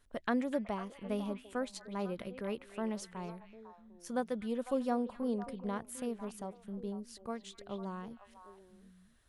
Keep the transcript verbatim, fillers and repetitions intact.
But under the bath they had first lighted a great furnace fire, so that the beautiful young queen could not save herself from being scorched alive.